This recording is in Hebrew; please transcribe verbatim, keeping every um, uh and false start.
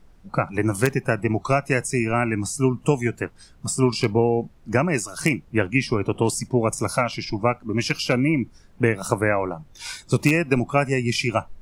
לנווט את הדמוקרטיה הצעירה למסלול טוב יותר, מסלול שבו גם האזרחים ירגישו את אותו סיפור הצלחה ששווק במשך שנים ברחבי העולם. זאת תהיה דמוקרטיה ישירה,